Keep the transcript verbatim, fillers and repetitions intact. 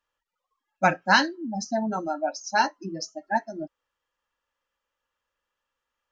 Per tant, va ser un home versat i destacat en la seva època.